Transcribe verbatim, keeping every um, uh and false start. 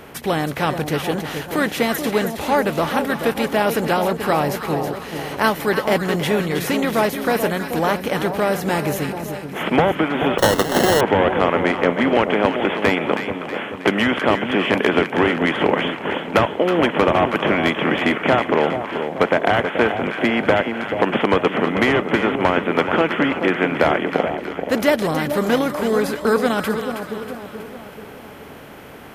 Plan competition for a chance to win part of the one hundred fifty thousand dollars prize pool. Alfred Edmond Junior, Senior Vice President, Black Enterprise Magazine. Small businesses are the core of our economy, and we want to help sustain them. The Muse competition is a great resource, not only for the opportunity to receive capital, but the access and feedback from some of the premier business minds in the country is invaluable. The deadline for Miller Coors Urban Entrepreneur